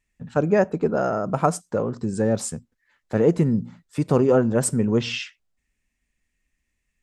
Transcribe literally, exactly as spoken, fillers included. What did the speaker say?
فرجعت كده بحثت قلت ازاي ارسم، فلقيت ان في طريقة لرسم الوش